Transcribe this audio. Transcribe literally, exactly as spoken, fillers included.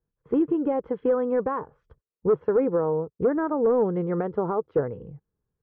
so you can get to feeling your best. With Cerebral, you're not alone in your mental health journey.